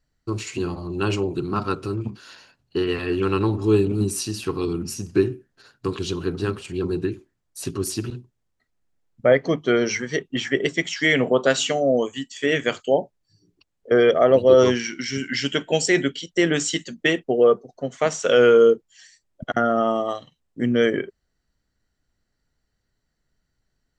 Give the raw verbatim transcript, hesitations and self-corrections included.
Je suis un agent de marathon et euh, il y en a nombreux émis ici sur euh, le site B. Donc j'aimerais bien que tu viennes m'aider. C'est possible? Bah écoute, euh, je vais, je vais effectuer une rotation vite fait vers toi. Euh, alors, euh, D'accord. je, je- je te conseille de quitter le site B pour, euh, pour qu'on fasse euh, un- une,